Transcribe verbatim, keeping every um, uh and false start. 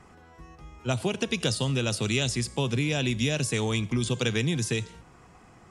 La fuerte picazón de la psoriasis podría aliviarse o incluso prevenirse